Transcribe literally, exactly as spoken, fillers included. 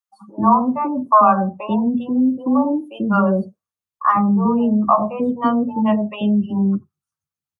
noted for painting human figures and doing occasional finger painting.